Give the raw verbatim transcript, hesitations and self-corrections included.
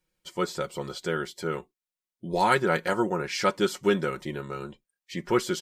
footsteps on the stairs, too. "Why did I ever want to shut this window?" Dina moaned. She pushed the